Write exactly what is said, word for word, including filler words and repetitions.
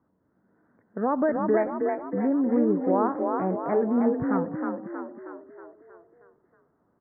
Robert Black, Lim Wee Hua, and Alvin Pang.